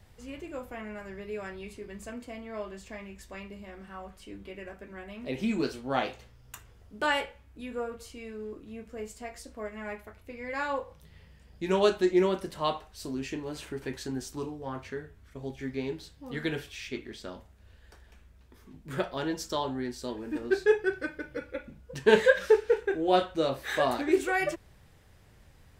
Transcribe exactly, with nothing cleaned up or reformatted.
He had to go find another video on YouTube, and some ten-year-old is trying to explain to him how to get it up and running. And he was right. But you go to Uplay's tech support, and they're like, "Fucking figure it out." You know what the you know what the top solution was for fixing this little launcher to hold your games? What? You're gonna shit yourself. Uninstall and reinstall Windows. What the fuck? He's right.